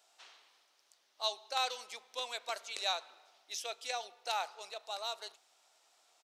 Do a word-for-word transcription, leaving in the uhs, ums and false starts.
Altar onde o pão é partilhado. Isso aqui é altar, onde a palavra